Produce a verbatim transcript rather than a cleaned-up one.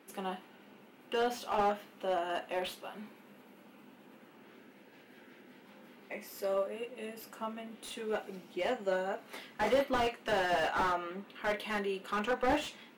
It's going to dust off the air spun. Okay, so it is coming together. I did like the um, hard candy contour brush.